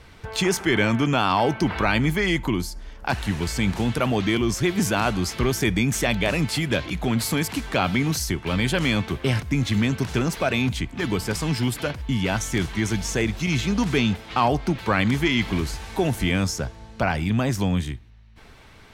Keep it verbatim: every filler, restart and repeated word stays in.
Te esperando na Auto Prime Veículos. Aqui você encontra modelos revisados, procedência garantida e condições que cabem no seu planejamento. É atendimento transparente, negociação justa e a certeza de sair dirigindo bem. Auto Prime Veículos. Confiança para ir mais longe.